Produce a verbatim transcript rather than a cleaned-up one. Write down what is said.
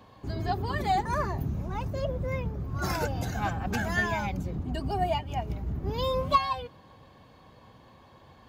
ज़ुज़ा phone है? हाँ, मैं तो हाँ, अभी भैया हैंडसेट। दुगो भैया भी आ गया।